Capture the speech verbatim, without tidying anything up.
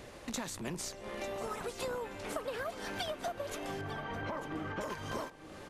Adjustments. What do we do? For now, be a puppet.